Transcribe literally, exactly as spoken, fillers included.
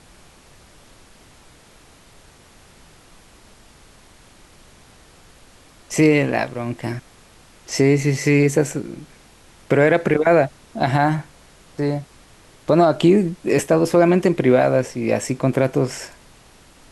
Sí, la bronca. Sí, sí, sí, esas, pero era privada. Ajá, sí. Bueno, aquí he estado solamente en privadas y así contratos